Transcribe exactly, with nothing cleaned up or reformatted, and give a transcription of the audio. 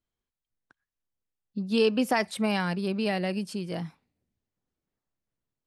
ये भी सच में यार, ये भी अलग ही चीज है।